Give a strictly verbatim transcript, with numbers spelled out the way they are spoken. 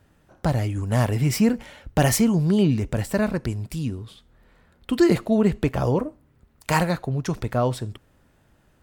para ayunar, es decir, para ser humildes, para estar arrepentidos. ¿Tú te descubres pecador? ¿Cargas con muchos pecados en tu